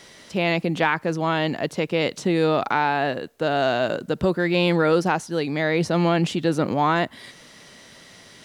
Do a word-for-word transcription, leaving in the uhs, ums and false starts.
Tanik and Jack has won a ticket to uh, the the poker game. Rose has to like marry someone she doesn't want.